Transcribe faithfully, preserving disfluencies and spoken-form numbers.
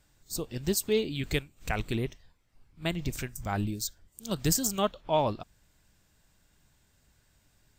So in this way you can calculate many different values. Now this is not all.